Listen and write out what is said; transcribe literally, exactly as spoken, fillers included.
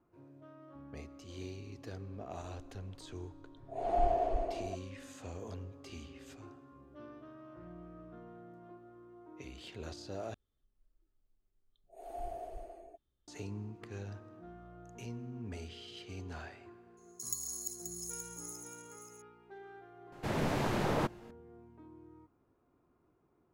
Mit jedem Atemzug tiefer und tiefer. Ich lasse sinke in mich hinein.